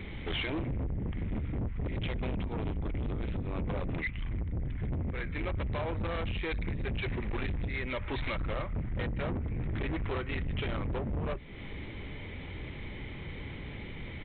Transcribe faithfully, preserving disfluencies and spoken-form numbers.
И чакам хората, които зависят да направят нещо. През зимната пауза шест мисля, че футболисти напуснаха ета, едни поради изтичане на договора.